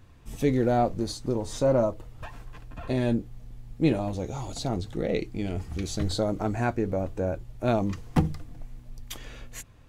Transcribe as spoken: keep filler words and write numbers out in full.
figured out this little setup, and you know, I was like, oh, it sounds great, you know, these things. So I'm, I'm happy about that. Um,